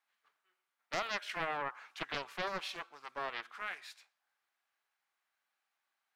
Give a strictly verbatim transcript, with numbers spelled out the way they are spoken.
Not an extra hour to go fellowship with the body of Christ.